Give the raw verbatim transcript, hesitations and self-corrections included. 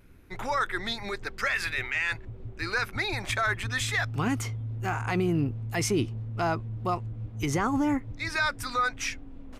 Quark are meeting with the president, man. They left me in charge of the ship. What? Uh, I mean, I see. Uh, well, is Al there? He's out to lunch.